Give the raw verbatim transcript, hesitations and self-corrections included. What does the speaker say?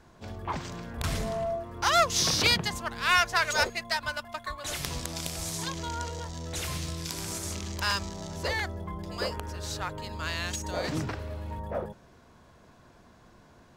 Oh shit, that's what I'm talking about. Hit that motherfucker with a... Um, is there a point to shocking my ass doors?